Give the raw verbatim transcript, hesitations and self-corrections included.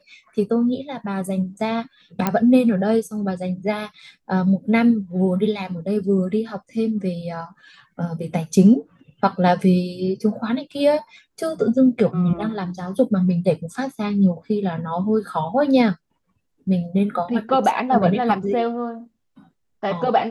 thì tôi nghĩ là bà dành ra, bà vẫn nên ở đây, xong bà dành ra ờ, một năm vừa đi làm ở đây vừa đi học thêm về ờ, ờ, về tài chính hoặc là về chứng khoán này kia, chứ tự dưng kiểu mình đang làm giáo dục mà mình để một phát ra nhiều khi là nó hơi khó ấy nha. Mình nên có Thì hoạch cơ định bản là rõ mình vẫn nên là làm làm sale gì. thôi. Tại cơ ờ bản